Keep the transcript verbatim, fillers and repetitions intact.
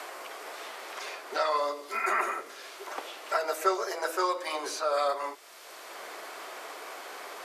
Now, in the, Phil in the Philippines, um,